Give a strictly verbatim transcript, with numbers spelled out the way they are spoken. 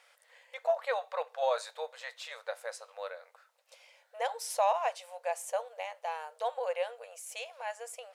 E qual que é o propósito, o objetivo da Festa do Morango? Não só a divulgação, né, da, do morango em si, mas assim,